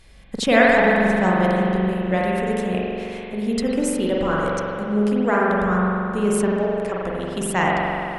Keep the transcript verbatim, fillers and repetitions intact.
A chair covered with velvet had been made ready for the king, and he took his seat upon it, and looking round upon the assembled company, he said,